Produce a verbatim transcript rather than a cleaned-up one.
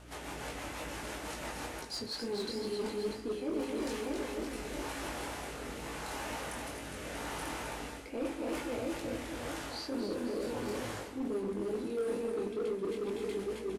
Subscribe to the Okay, okay, okay. So,